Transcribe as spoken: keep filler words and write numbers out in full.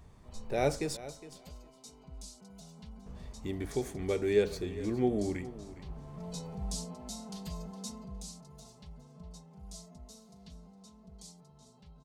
taske yimɓe fof mbaɗoyat so julmo wuuri